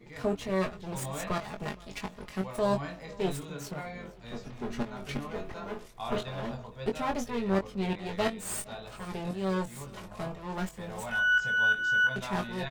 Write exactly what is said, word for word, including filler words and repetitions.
Culture Wilson Square Tabernacle Chapel Council is concerned. The tribe is doing more community events, holiday meals, taekwondo lessons. The tribe will